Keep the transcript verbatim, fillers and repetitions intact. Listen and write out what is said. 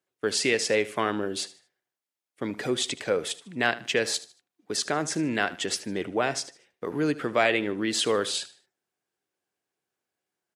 for C S A farmers from coast to coast, not just Wisconsin, not just the Midwest, but really providing a resource